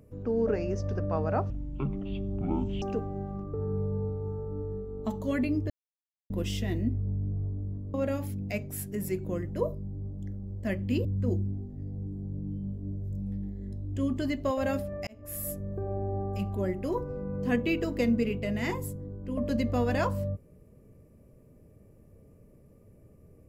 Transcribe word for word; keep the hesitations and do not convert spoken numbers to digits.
two raised to the power of x plus two. According to the question, power of x is equal to thirty-two. two to the power of x equal to thirty-two can be written as two to the power of